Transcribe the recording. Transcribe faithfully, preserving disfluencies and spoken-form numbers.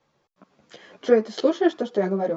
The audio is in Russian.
Джой, ты слушаешь то, что я говорю?